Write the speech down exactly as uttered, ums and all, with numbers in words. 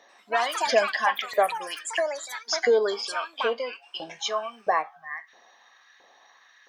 Wellington County Public School is located in John Bachman.